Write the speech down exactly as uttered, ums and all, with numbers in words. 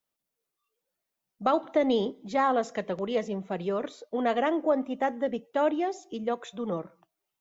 Va obtenir, ja a les categories inferiors, una gran quantitat de victòries i llocs d'honor.